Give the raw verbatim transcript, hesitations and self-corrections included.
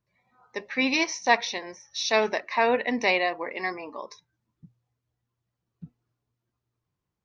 The previous sections show that code and data were intermingled.